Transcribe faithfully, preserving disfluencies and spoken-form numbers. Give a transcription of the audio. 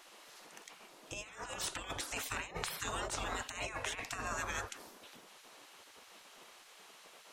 Hi ha dos punts diferents segons la matèria objecte de debat.